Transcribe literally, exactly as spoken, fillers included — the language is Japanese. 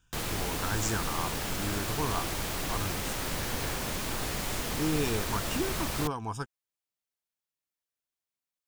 大事やなっていうところがあるんですよね。で、まあ、嗅覚はまあさっき